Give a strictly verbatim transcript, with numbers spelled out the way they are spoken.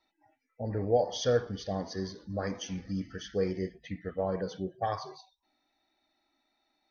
Under what circumstances might you be persuaded to provide us with passes?